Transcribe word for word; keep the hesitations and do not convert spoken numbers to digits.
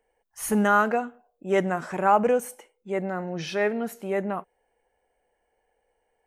snaga, jedna hrabrost, jedna muževnost, jedna